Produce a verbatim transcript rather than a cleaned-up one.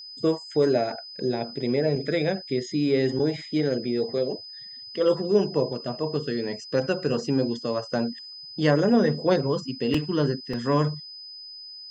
fue la, la primera entrega, que sí es muy fiel al videojuego, que lo jugué un poco, tampoco soy un experto, pero sí me gustó bastante. Y hablando de juegos y películas de terror,